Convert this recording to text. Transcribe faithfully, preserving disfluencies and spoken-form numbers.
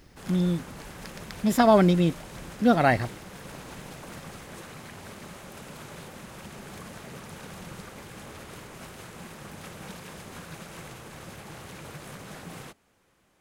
มีไม่ทราบว่าวันนี้มีเรื่องอะไรครับ